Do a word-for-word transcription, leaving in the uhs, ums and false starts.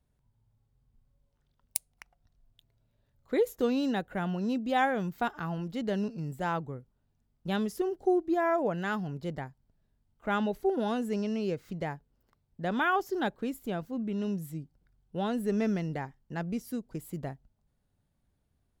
Kristoni na Kramoni biara mfa ahomgyeda no ndzi agor. Nyamesom kuw biara wɔ n'ahomgyeda. Kramofo wɔn dze no yɛ fida. Dɛmara nso na Kristianfo binom dzi wɔn dze Memenda na bi so Kwasida.